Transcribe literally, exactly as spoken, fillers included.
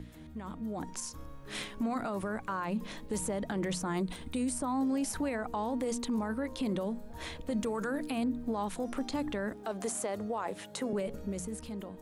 Not once. Moreover, I, the said undersigned, do solemnly swear all this to Margaret Kendall, the daughter and lawful protector of the said wife, to wit, Missus Kendall.